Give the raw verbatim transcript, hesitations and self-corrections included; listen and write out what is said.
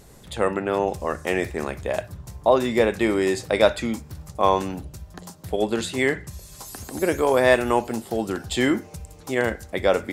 terminal or anything like that. All you gotta do is, I got two um, folders here. I'm gonna go ahead and open folder two. Here I got a